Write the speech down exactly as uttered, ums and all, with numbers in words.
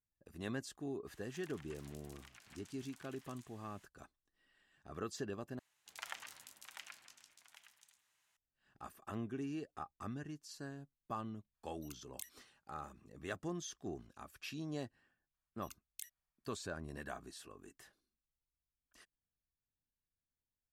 V Německu v téže době mu děti říkali pan Pohádka. A v roce devatenáct a v Anglii a Americe pan Kouzlo. A v Japonsku a v Číně, no, to se ani nedá vyslovit.